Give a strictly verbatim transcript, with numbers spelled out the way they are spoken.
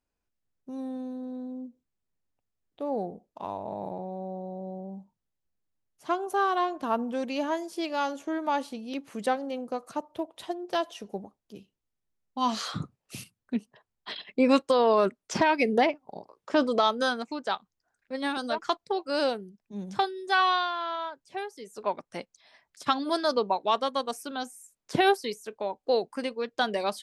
음, 또, 어, 상사랑 단둘이 한 시간 술 마시기, 부장님과 카톡 천자 주고받기. 와, 이것도 최악인데? 어, 그래도 나는 후자. 왜냐면은 진짜? 카톡은 응. 천자 채울 수 있을 것 같아. 장문으로 막 와다다다 쓰면 쓰- 채울 수 있을 것 같고, 그리고 일단 내가